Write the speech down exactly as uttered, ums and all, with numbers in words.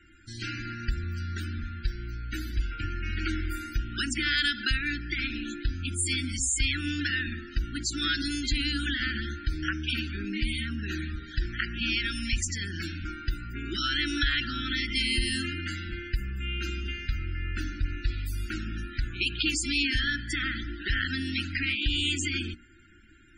One's got a birthday, it's in December. Which one's in July? I can't remember. I get them mixed up. What am I gonna do? It keeps me uptight, driving me crazy.